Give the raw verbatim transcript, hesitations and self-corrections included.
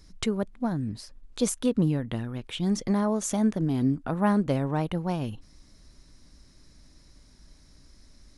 two at once. Just give me your directions and I will send them in around there right away.